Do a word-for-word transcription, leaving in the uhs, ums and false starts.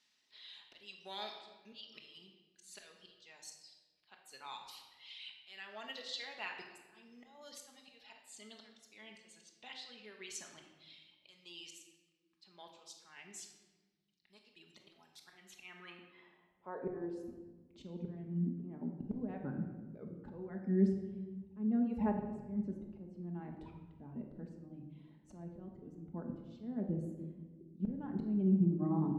But he won't meet me, so he just cuts it off. And I wanted to share that because I know some of you have had similar experiences, especially here recently in these tumultuous times. And it could be with anyone, friends, family, partners, children, you know, whoever, co-workers. I know you've had the experiences because you and I have talked about it personally. So I felt it was important to share this. You're not doing anything wrong.